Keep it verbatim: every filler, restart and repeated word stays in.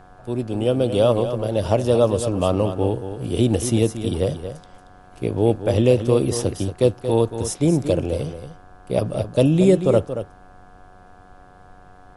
पूरी दुनिया में गया हूँ तो मैंने हर जगह मुसलमानों को यही नसीहत की है कि वो पहले तो इस हकीकत को तस्लीम कर लें कि अब अक़लियत और